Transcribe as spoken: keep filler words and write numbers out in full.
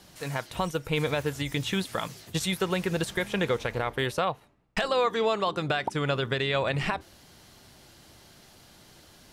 and have tons of payment methods that you can choose from. Just use the link in the description to go check it out for yourself. Hello everyone, welcome back to another video, and happy